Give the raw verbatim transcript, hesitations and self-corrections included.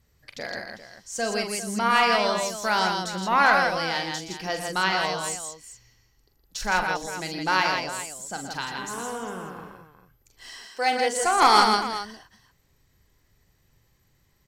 So, so it's, it's Miles from Tomorrowland because Miles travels, travels many miles, miles sometimes. Ah. Brenda's song